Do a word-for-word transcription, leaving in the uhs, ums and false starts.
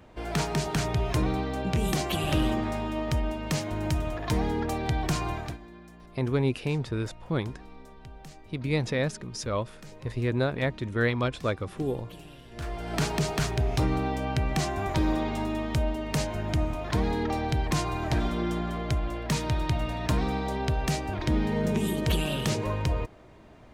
And when he came to this point, he began to ask himself if he had not acted very much like a fool.